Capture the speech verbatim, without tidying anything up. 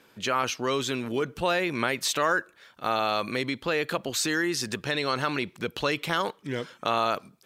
Josh Rosen would play, might start, uh, maybe play a couple series, depending on how many the play count. Yep. Uh,